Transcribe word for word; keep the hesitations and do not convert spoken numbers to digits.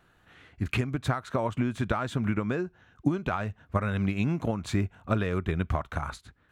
Et kæmpe tak skal også lyde til dig, som lytter med. Uden dig var der nemlig ingen grund til at lave denne podcast.